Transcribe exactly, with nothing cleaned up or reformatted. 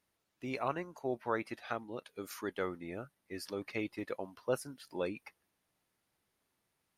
The unincorporated hamlet of Fredonia is located on Pleasant Lake.